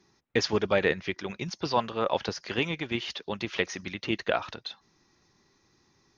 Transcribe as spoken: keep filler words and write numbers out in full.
Es wurde bei der Entwicklung insbesondere auf das geringe Gewicht und die Flexibilität geachtet.